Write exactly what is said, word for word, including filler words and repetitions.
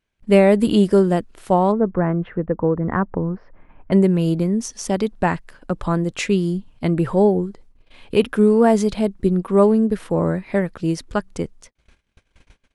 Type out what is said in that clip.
There the eagle let fall the branch with the golden apples, and the maidens set it back upon the tree, and behold, it grew as it had been growing before Heracles plucked it.